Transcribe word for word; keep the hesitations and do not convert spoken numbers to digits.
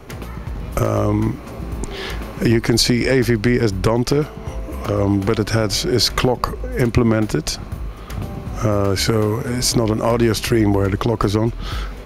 Um, you can see A V B as Dante, um, but it has its clock implemented. Uh, so it's not an audio stream where the clock is on,